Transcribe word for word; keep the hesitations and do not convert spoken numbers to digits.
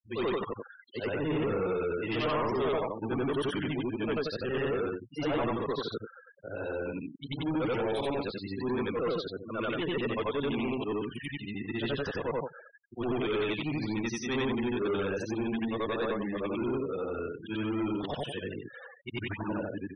Oui, ça a été déjà un joueur, même d'autres que lui, de même ça s'appelait design on the post. Il nous l'a fait ensemble, ça s'est décidé au même poste. On a appris qu'il y a des boîtes de monde dessus qui étaient déjà très forts. Donc, les films, vous avez décidé au milieu de la saison deux mille vingt-trois deux mille vingt-deux de transférer. Et puis, on a